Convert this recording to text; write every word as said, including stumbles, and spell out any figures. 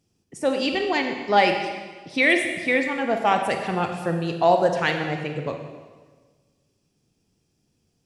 So even when like here's here's one of the thoughts that come up for me all the time when I think about